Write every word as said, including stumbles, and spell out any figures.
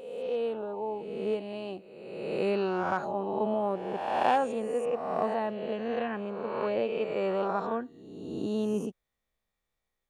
luego viene el bajón como de sientes que, o sea, en pleno entrenamiento puede que te dé el bajón y ni siquiera